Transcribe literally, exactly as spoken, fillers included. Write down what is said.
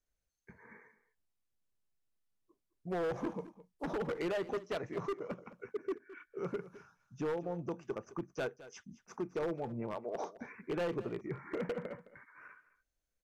もう、もうえらいこっちゃですよ。縄文土器とか作っちゃ、作っちゃおうもんにはもう、えらいことですよ。